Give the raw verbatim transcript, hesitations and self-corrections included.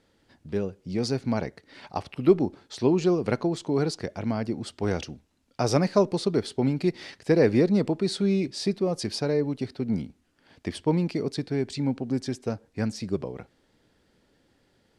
byl Josef Marek a v tu dobu sloužil v rakousko-uherské armádě u spojařů. A zanechal po sobě vzpomínky, které věrně popisují situaci v Sarajevu těchto dní. Ty vzpomínky ocituje přímo publicista Jan Ziegelbauer.